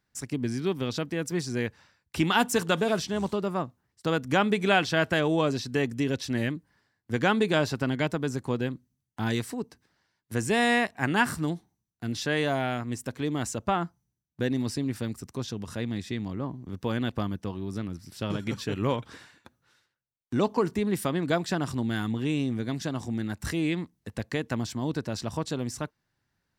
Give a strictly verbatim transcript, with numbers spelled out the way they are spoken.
משחקים בזיזות, ורשבתי לעצמי שזה כמעט צריך לדבר על שניהם אותו דבר. זאת אומרת, גם בגלל שהיה את האירוע הזה שדי הגדיר את שניהם, וגם בגלל שאתה נגעת בזה קודם, העייפות. וזה אנחנו, אנשי המסתכלים מהספה, בין אם עושים לפעמים קצת כושר בחיים האישיים או לא, ופה אין הפעם את אורי אוזן, אז אפשר להגיד שלא, לא קולטים לפעמים, גם כשאנחנו מאמרים, וגם כשאנחנו מנתחים את הקטע, המשמעות, את ההשלכות של המשחק,